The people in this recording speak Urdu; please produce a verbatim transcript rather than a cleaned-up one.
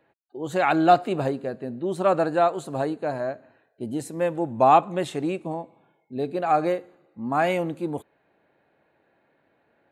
تو اسے علاتی بھائی کہتے ہیں۔ دوسرا درجہ اس بھائی کا ہے کہ جس میں وہ باپ میں شریک ہوں لیکن آگے مائیں ان کی مخ...